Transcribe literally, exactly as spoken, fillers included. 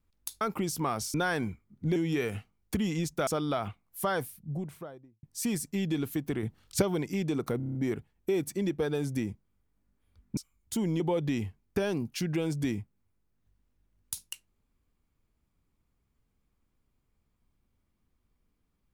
one Christmas, nine New Year, three Easter Salah, five Good Friday, six Eid al-Fitr, seven Eid al-Kabir, eight Independence Day, two Neighbor Day, ten Children's Day,